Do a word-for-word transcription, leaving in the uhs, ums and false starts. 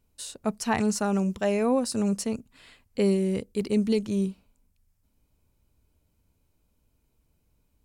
optegnelser og nogle breve og sådan nogle ting. Øh, et indblik i